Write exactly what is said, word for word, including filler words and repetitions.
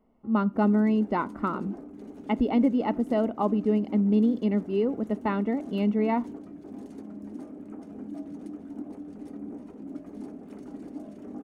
montgomery dot com. At the end of the episode, I'll be doing a mini interview with the founder, Andrea.